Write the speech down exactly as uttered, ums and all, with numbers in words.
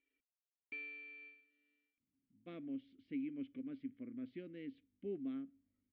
Vamos, seguimos con más informaciones. Puma